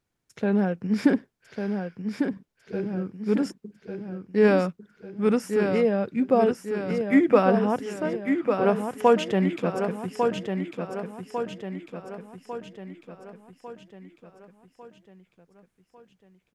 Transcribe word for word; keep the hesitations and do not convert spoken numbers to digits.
Klein halten. Klein halten. Klein halten. Würdest, ja. Würdest du ja. eher überall, würdest du eher überall hart sein? Überall oder vollständig glatzköpfig? Vollständig glatzköpfig. Vollständig glatzköpfig. Vollständig glatzköpfig. Vollständig glatzköpfig. Vollständig glatzköpfig. Vollständig glatzköpfig.